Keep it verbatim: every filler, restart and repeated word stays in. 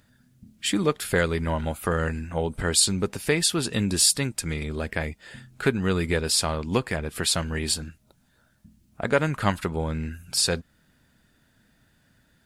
She looked fairly normal for an old person, but the face was indistinct to me, like I couldn't really get a solid look at it for some reason. I got uncomfortable and said,